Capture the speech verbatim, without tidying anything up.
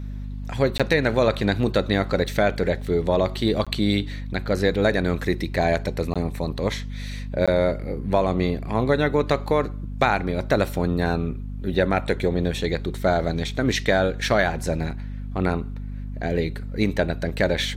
hogyha tényleg valakinek mutatni akar egy feltörekvő valaki, akinek azért legyen önkritikája, tehát ez nagyon fontos, valami hanganyagot, akkor bármi a telefonján ugye már tök jó minőséget tud felvenni, és nem is kell saját zene, hanem elég interneten keres